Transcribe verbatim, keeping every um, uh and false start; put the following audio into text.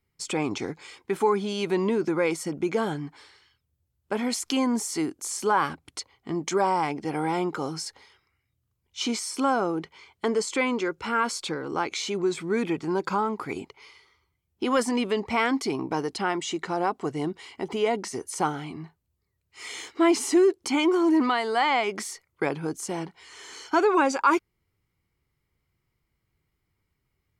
stranger, before he even knew the race had begun. But her skin suit slapped and dragged at her ankles. She slowed, and the stranger passed her like she was rooted in the concrete. He wasn't even panting by the time she caught up with him at the exit sign. "My suit tangled in my legs," Red Hood said. "Otherwise I..."